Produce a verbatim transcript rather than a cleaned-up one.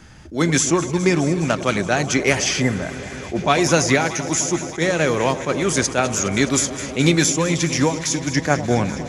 O emissor número um na atualidade é a China. O país asiático supera a Europa e os Estados Unidos em emissões de dióxido de carbono.